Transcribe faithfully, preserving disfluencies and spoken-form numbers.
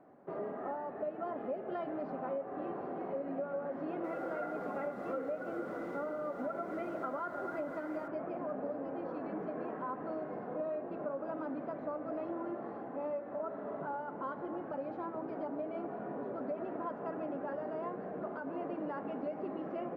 कई बार हेल्पलाइन में शिकायत की, सीएम हेल्पलाइन में शिकायत की, लेकिन वो लोग मेरी आवाज़ को पहचान जाते थे और बोलते थे शीरिन से भी आपकी प्रॉब्लम अभी तक सॉल्व नहीं हुई। और आखिर में परेशान होकर जब मैंने उसको दैनिक भास्कर में निकाला गया तो अगले दिन लाके जेसीबी से